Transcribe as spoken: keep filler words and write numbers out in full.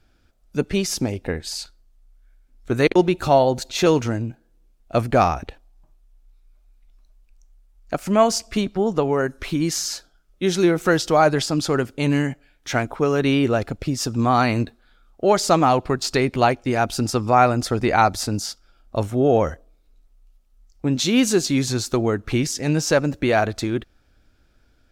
the peacemakers, for they will be called children of God. Now, for most people, the word peace usually refers to either some sort of inner tranquility, like a peace of mind, or some outward state like the absence of violence or the absence of war. When Jesus uses the word peace in the seventh beatitude,